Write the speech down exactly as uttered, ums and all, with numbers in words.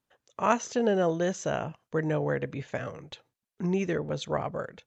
Austin and Alyssa were nowhere to be found. Neither was Robert.